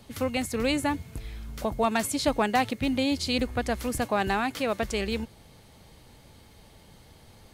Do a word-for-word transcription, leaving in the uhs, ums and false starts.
Fulgence Luiza kwa kuhamasisha kuandaa kipindi hichi ili kupata fursa kwa wanawake wapate elimu